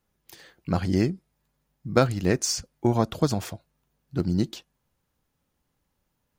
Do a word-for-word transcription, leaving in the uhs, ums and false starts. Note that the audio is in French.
Marié, Barry Letts aura trois enfants: Dominic.